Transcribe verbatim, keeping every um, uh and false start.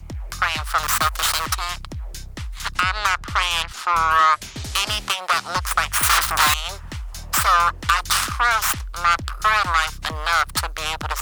praying for self-esteem. I'm not praying for anything that looks like self-gain. So I trust my prayer life enough to be able to